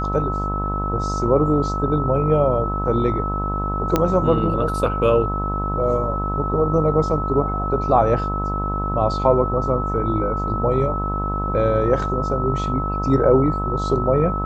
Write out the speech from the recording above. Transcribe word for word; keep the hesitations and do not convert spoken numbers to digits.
مختلف، بس برضه ستيل المية متلجة. ممكن مثلا برضه امم هناك إنك صحراوي. آه، ممكن برضه إنك مثلا تروح تطلع يخت مع أصحابك مثلا في ال- في المية. آه، يخت مثلا يمشي بيك كتير قوي في نص المية.